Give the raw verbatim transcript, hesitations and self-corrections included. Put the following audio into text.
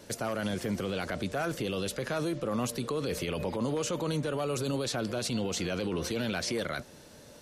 Esta hora en el centro de la capital, cielo despejado y pronóstico de cielo poco nuboso con intervalos de nubes altas y nubosidad de evolución en la sierra.